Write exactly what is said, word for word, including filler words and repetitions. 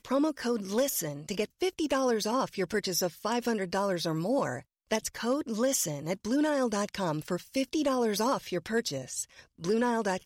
promo code LISTEN to get fifty dollars off your purchase of five hundred dollars or more. That's code LISTEN at Blue Nile dot com for fifty dollars off your purchase. Blue Nile dot